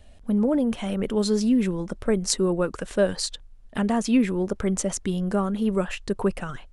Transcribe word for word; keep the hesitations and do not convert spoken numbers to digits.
When morning came, it was as usual the prince who awoke the first, and as usual the princess being gone, he rushed to Quickeye.